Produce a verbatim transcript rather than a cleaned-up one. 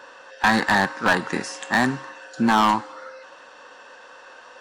I add like this, and now